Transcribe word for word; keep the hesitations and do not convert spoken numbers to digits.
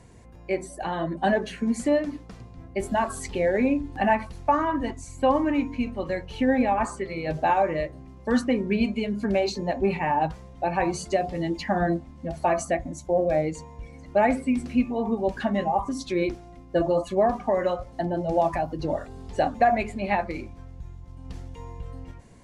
It's um, unobtrusive. It's not scary. And I found that so many people, their curiosity about it, first they read the information that we have about how you step in and turn, you know, five seconds, four ways. But I see people who will come in off the street, they'll go through our portal, and then they'll walk out the door. So that makes me happy.